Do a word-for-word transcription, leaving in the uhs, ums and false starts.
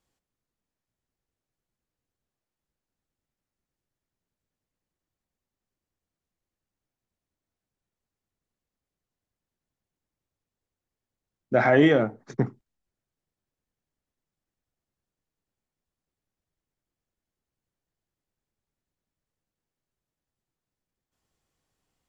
ده حقيقة.